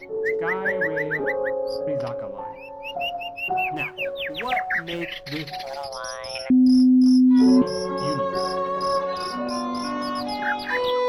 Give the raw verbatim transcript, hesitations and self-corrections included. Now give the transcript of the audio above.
Skyway Rizaka line. Now, what makes this line unique?